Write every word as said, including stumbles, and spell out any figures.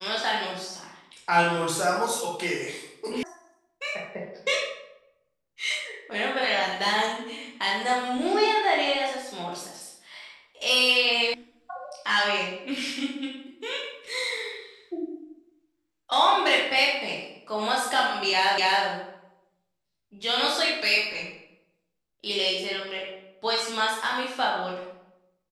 Vamos a almorzar. ¿Almorzamos o qué? Bueno, pero andan, andan muy atareadas esas morsas. Eh, a ver. Hombre, Pepe, ¿cómo has cambiado? Yo no soy Pepe. Y le dice el hombre, pues más a mi favor.